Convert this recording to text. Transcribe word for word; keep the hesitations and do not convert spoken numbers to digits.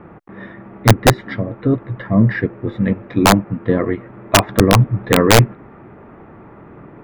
In this charter the township was named Londonderry, after Londonderry.